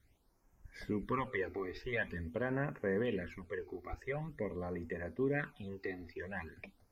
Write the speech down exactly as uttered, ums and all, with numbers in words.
Su propia poesía temprana revela su preocupación por la literatura intencional.